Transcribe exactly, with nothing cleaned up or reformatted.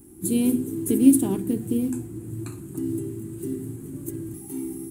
चलिए स्टार्ट करते हैं।